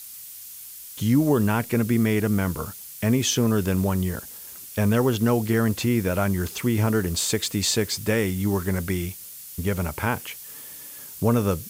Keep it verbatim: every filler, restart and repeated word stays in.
You were not going to be made a member any sooner than one year. And there was no guarantee that on your three hundred sixty-sixth day you were going to be given a patch. One of the